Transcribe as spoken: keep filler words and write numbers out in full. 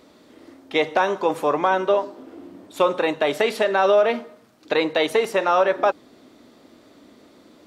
que están conformando, son treinta y seis senadores, treinta y seis senadores